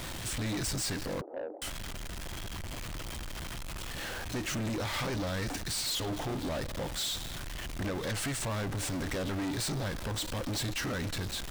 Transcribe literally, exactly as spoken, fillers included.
Flee is a symbol. Literally, a highlight is a so-called light box. Below every file within the gallery is a lightbox button situated.